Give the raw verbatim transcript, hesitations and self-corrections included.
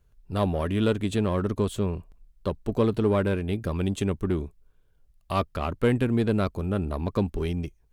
నా modular kitchen order కోసం తప్పు కొలతలు వాడారని గమనించినప్పుడు ఆ కార్పెంటర్ మీద నాకున్న నమ్మకం పోయింది.